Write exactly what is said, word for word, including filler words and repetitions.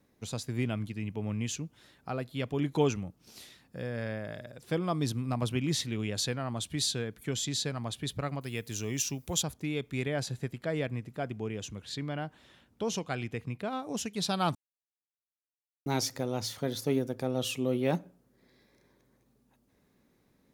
μπροστά στη δύναμη και την υπομονή σου, αλλά και για πολύ κόσμο. Ε, θέλω να, μις, να μας μιλήσει λίγο για σένα, να μας πεις ποιος είσαι, να μας πεις πράγματα για τη ζωή σου, πώς αυτή επηρέασε θετικά ή αρνητικά την πορεία σου μέχρι σήμερα, τόσο καλλιτεχνικά όσο και σαν άνθρωπο. Να είσαι καλά, σε ευχαριστώ για τα καλά σου λόγια.